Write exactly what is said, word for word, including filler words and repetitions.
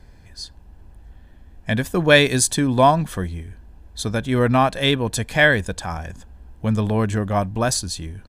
And if the way is too long for you, so that you are not able to carry the tithe, when the Lord your God blesses you,